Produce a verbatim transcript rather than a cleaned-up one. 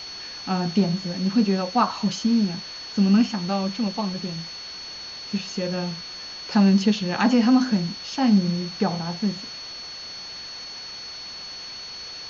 呃点子，你会觉得哇好新颖啊，怎么能想到这么棒的点子？就是觉得他们确实，而且他们很善于表达自己。